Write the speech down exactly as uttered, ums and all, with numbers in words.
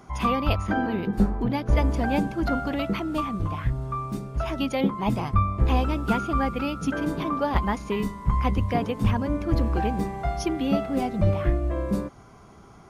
자연의 선물, 운악산 천연 토종꿀을 판매합니다. 사계절마다 다양한 야생화들의 짙은 향과 맛을 가득가득 담은 토종꿀은 신비의 보약입니다.